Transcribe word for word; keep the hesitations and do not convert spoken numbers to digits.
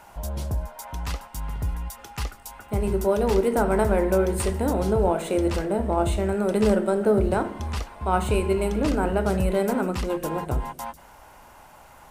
ഞാൻ ഇതുപോലെ ഒരു തവണ വെള്ളം ഒഴിച്ചിട്ട് ഒന്ന് വാഷ് ചെയ്തിട്ടുണ്ട്. വാഷ് ചെയ്യണമെന്ന് ഒരു നിർബന്ധമില്ല. വാഷ് ചെയ്തില്ലെങ്കിലും നല്ല പനീർ തന്നെ നമുക്ക് കിട്ടും കേട്ടോ.